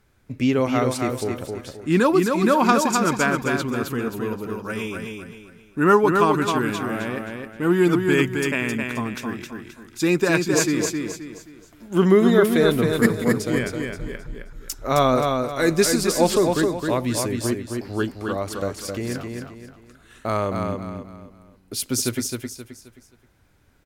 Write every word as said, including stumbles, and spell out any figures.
Beat Ohio State four times. You know what's, you know, you know Ohio State's in a bad place when they're afraid of a little bit of rain. Remember what Remember conference you're in, right? right? Remember you're in the Big, Big Ten, Ten country. country. This ain't the S E C. Removing our fandom for one second. Yeah, yeah, yeah. Uh, uh, this, is this is also a great, great obviously, obviously great, great, great prospects game. game. Um, um, specific, specific, specific, specific.